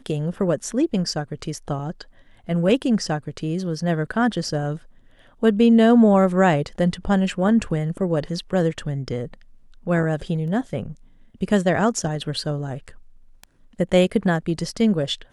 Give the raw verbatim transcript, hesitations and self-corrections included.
looking for what sleeping Socrates thought, and waking Socrates was never conscious of, would be no more of right than to punish one twin for what his brother twin did, whereof he knew nothing, because their outsides were so like, that they could not be distinguished